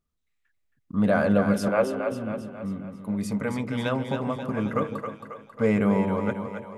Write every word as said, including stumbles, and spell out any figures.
Mira, en lo personal, mm, como que siempre me he inclinado un poco más por el rock, pero no